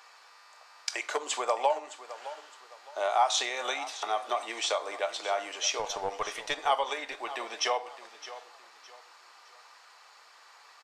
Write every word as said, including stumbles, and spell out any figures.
It comes with a long uh, R C A lead, and I've not used that lead actually, I use a shorter one, but if it didn't have a lead it would do the job.